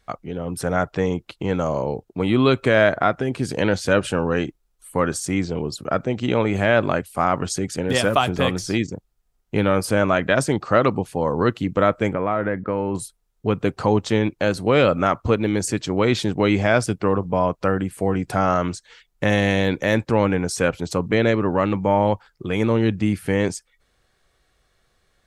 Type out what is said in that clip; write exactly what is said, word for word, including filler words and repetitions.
You know what I'm saying? I think, you know, when you look at, I think his interception rate for the season was, I think he only had like five or six interceptions yeah, on the season. You know what I'm saying? Like, that's incredible for a rookie, but I think a lot of that goes with the coaching as well, not putting him in situations where he has to throw the ball thirty, forty times and and throwing interceptions. So being able to run the ball, lean on your defense,